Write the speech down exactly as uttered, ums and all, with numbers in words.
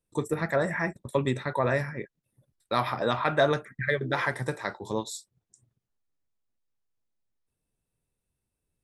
كنت تضحك على اي حاجه، الاطفال بيضحكوا على اي حاجه. لو ح... لو حد قال لك في حاجه بتضحك هتضحك وخلاص.